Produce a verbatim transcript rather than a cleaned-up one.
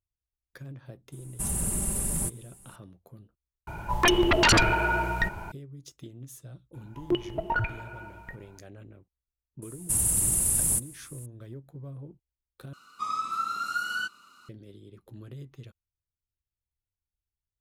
kandi hatiine ekiramuteera aha mukono. Kuheebwa ekitiinisa ondiijo yaaba naakurengana nabo. Buri muntu aine enshonga y'okubaho kandi ashemereire kumureetera